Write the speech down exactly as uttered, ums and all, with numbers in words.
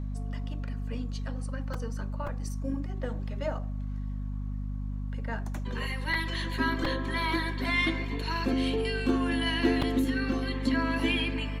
Daqui pra frente, ela só vai fazer os acordes com um dedão, quer ver, ó? Pegar.